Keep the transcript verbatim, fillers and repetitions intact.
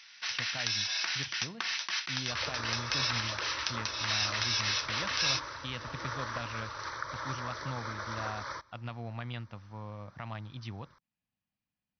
Все, казнь свершилась, и оставили неизгладимый след на жизни Достоевского, и этот эпизод даже послужил основой для одного момента в романе «Идиот».